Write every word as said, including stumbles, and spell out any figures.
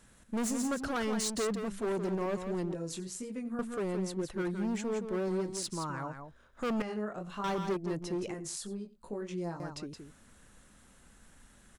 Missus McLean stood before the north windows, receiving her friends with her usual brilliant smile, her manner of high dignity and sweet cordiality.